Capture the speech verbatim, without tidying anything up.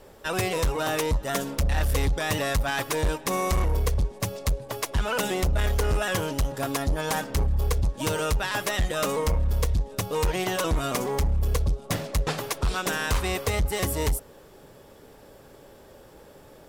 I will worry them. I feel bad if I go. I'm only back to run. Come on, no like Yoruba vendor. Oh, real low. I'm my baby, this is.